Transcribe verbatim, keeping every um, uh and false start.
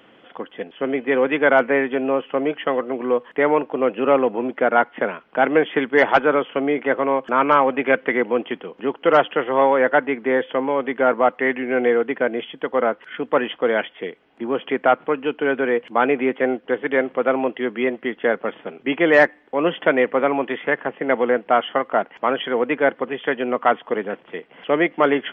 করছেন। শ্রমিকদের অধিকার আদায়ের জন্য শ্রমিক সংগঠনগুলো তেমন কোনো জোরালো ভূমিকা রাখছে না। গার্মেন্টস শিল্পে হাজারো শ্রমিক এখনো নানা অধিকার থেকে বঞ্চিত। যুক্তরাষ্ট্র সহ একাধিক দেশ শ্রম অধিকার বা ট্রেড ইউনিয়নের অধিকার নিশ্চিত করার সুপারিশ করে আসছে। দিবসটির তাৎপর্য তুলে ধরে বাণী দিয়েছেন প্রেসিডেন্ট, প্রধানমন্ত্রী ও বিএনপির চেয়ারপারসন। বিকেলে এক অনুষ্ঠানে প্রধানমন্ত্রী শেখ হাসিনা বলেন তার সরকার মানুষের অধিকার প্রতিষ্ঠার জন্য কাজ করে যাচ্ছে। শ্রমিক মালিক